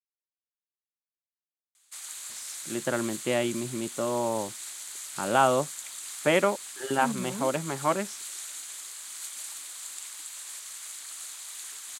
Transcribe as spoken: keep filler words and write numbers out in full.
literalmente ahí mismito al lado. Pero las Ujú. mejores, mejores